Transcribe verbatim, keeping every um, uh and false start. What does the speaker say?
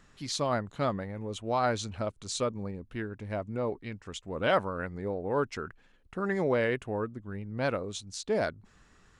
He saw him coming and was wise enough to suddenly appear to have no interest whatever in the Old Orchard, turning away toward the Green Meadows instead.